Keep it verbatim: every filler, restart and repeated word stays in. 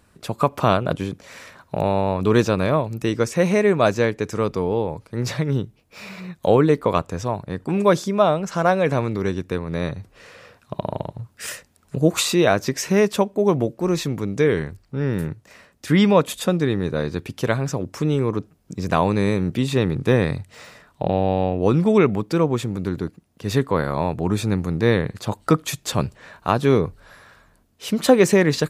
적합한 아주 어, 노래잖아요. 근데 이거 새해를 맞이할 때 들어도 굉장히 어울릴 것 같아서 예, 꿈과 희망, 사랑을 담은 노래이기 때문에 어, 혹시 아직 새해 첫 곡을 못 고르신 분들 음, 드리머 추천드립니다. 이제 비키라 항상 오프닝으로 이제 나오는 비지엠인데 어, 원곡을 못 들어보신 분들도 계실 거예요. 모르시는 분들 적극 추천. 아주 힘차게 새해를 시작